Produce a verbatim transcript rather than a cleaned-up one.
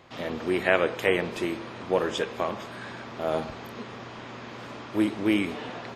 and we have a K M T water jet pump. Uh, we, we